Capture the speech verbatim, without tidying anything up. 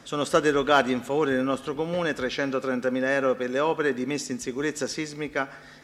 Sono stati erogati in favore del nostro Comune trecentotrentamila euro per le opere di messa in sicurezza sismica